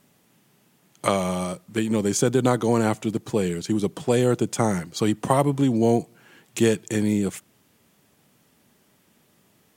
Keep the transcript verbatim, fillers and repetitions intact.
Uh, they, you know, they said they're not going after the players. He was a player at the time, so he probably won't get any of